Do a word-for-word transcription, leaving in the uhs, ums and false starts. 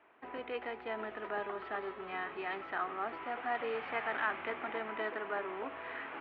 Video kajian terbaru selanjutnya, ya insya Allah setiap hari saya akan update model-model terbaru